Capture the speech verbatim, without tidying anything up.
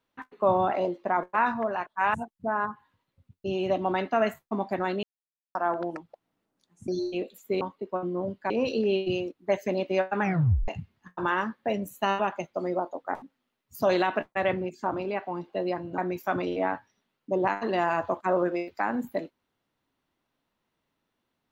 el trabajo, la casa, y de momento a veces como que no hay ni para uno. Sí, sí, nunca. Y definitivamente jamás pensaba que esto me iba a tocar. Soy la primera en mi familia con este diagnóstico. A mi familia, ¿verdad?, le ha tocado vivir cáncer.